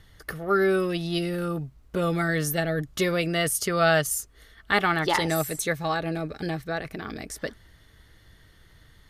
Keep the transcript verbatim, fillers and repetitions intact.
Screw you, boomers that are doing this to us. I don't actually yes. know if it's your fault. I don't know enough about economics, but